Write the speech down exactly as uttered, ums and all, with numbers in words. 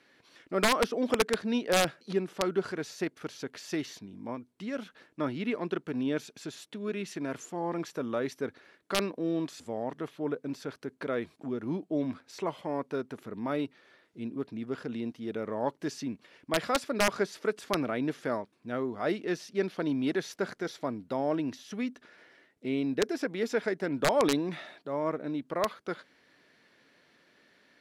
Nou daar is ongelukkig nie 'n eenvoudige resep vir sukses nie, maar deur na hierdie entrepreneurs se stories en ervarings te luister, kan ons waardevolle insigte kry oor hoe om slaggate te vermy en ook nuwe geleenthede raak te sien. My gas vandag is Fritz van Ryneveld. Nou, hy is een van die mede-stigters van Darling Sweet en dit is 'n besigheid in Darling, daar in die pragtig